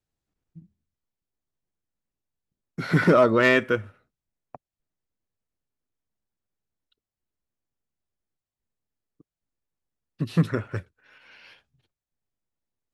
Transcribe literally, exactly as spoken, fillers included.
Aguenta.